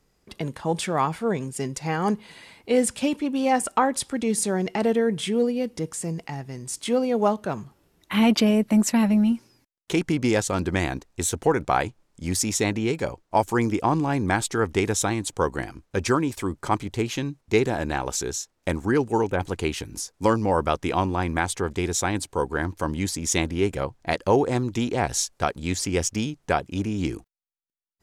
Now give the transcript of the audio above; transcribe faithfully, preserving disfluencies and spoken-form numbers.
and culture offerings in town is K P B S arts producer and editor Julia Dixon Evans. Julia, welcome. Hi, Jade. Thanks for having me. K P B S On Demand is supported by U C San Diego, offering the online Master of Data Science program, a journey through computation, data analysis, and real-world applications. Learn more about the online Master of Data Science program from U C San Diego at o m d s dot u c s d dot e d u.